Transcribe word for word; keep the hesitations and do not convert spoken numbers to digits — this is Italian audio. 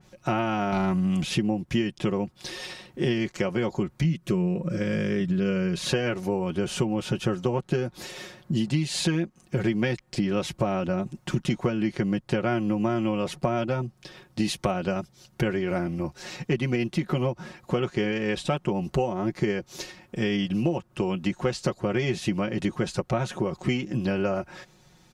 a Simon Pietro, e che aveva colpito eh, il servo del sommo sacerdote, gli disse: rimetti la spada, tutti quelli che metteranno mano alla spada di spada periranno, e dimenticano quello che è stato un po' anche eh, il motto di questa Quaresima e di questa Pasqua qui nella